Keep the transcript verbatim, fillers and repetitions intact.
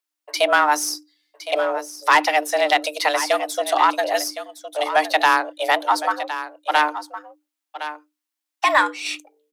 Thema, was im weiteren Sinne der Digitalisierung zuzuordnen ist. Und ich möchte da ein Event ausmachen. Oder? Genau.